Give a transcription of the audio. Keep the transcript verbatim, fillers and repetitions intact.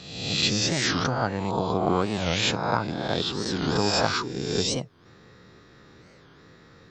是中华人民共和国第十八个爱国记录都下属的县。